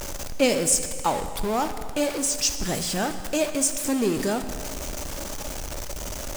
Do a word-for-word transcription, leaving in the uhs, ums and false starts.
Er ist Autor, er ist Sprecher, er ist Verleger.